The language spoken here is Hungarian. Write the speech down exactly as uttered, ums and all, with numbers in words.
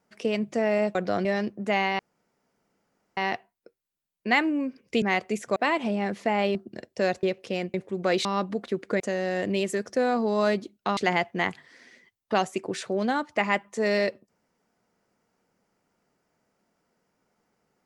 ként Discordon jön, de nem mert Discord pár helyen fej tört egyébként klubba is a BookTube könyv nézőktől, hogy az lehetne klasszikus hónap, tehát